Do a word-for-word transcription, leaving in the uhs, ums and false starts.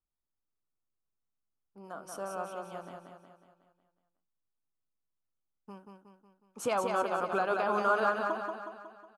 No, solo los riñones. Mm. Sí, a un órgano, claro que a un órgano.